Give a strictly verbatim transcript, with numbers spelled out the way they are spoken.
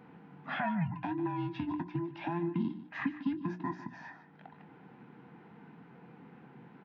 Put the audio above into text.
Hiring and managing a team can be tricky businesses.